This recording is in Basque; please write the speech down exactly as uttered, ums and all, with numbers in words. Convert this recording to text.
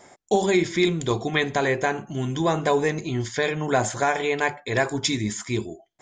Hogei film dokumentaletan munduan dauden infernu lazgarrienak erakutsi dizkigu.